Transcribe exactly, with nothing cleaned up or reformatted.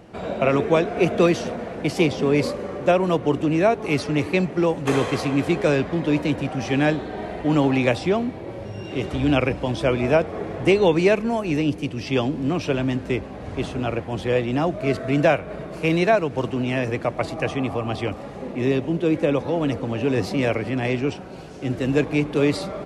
Para lo cual esto es, es eso, es dar una oportunidad, es un ejemplo de lo que significa desde el punto de vista institucional una obligación este, y una responsabilidad de gobierno y de institución. No solamente es una responsabilidad del INAU, que es brindar, generar oportunidades de capacitación y formación. Y desde el punto de vista de los jóvenes, como yo les decía recién a ellos, entender que esto es